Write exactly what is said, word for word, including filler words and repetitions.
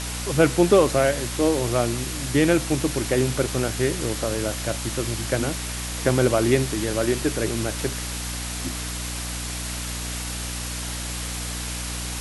O sea, el punto, o sea, esto, o sea, viene el punto porque hay un personaje, o sea, de las cartitas mexicanas, que se llama el Valiente, y el Valiente trae un machete.